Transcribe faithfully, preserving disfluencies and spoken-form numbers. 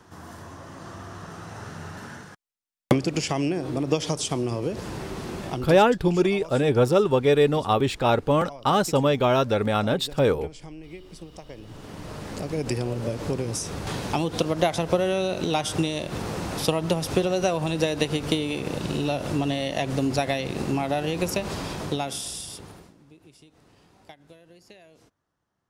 আমি তো একটু সামনে মানে દસ હાથ સામને হবে ખ્યાલ ઠુમરી અને ગઝલ વગેરેનો આવિષ્કાર પણ આ સમયગાળા દરમિયાન જ થયો. আমি উত্তরপাড়া আসার পরে লাশ নিয়ে সোহরাওয়ার্দী হসপিটালে যাই, ওখানে যাই দেখি কি মানে একদম জায়গায় মার্ডার হয়ে গেছে, লাশ